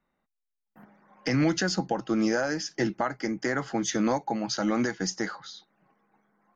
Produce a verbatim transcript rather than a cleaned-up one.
En muchas oportunidades el parque entero funcionó como salón de festejos.